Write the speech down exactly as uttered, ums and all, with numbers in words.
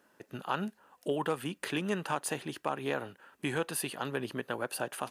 an oder wie klingen tatsächlich Barrieren? Wie hört es sich an, wenn ich mit einer Website fast